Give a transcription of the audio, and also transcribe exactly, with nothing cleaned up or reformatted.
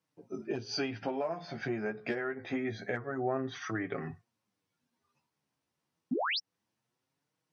It's the philosophy that guarantees everyone's freedom.